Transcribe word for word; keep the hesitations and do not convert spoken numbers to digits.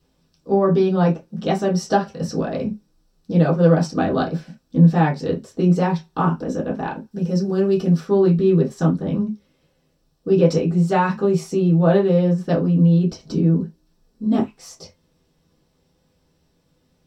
or being like, guess I'm stuck this way, you know, for the rest of my life. In fact, it's the exact opposite of that, because when we can fully be with something, we get to exactly see what it is that we need to do next.